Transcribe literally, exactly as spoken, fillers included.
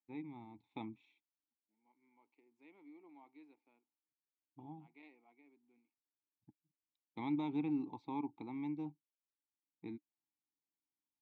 ازاي ما تفهمش؟ م- م- ك- زي ما بيقولوا معجزة فعلا. اه. عجائب عجائب الدنيا. كمان بقى غير الآثار والكلام من ده،